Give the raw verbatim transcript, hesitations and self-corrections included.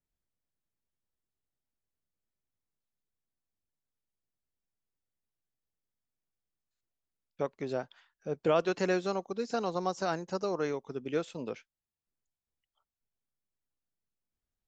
Çok güzel. E, Radyo televizyon okuduysan o zaman sen Anita da orayı okudu biliyorsundur.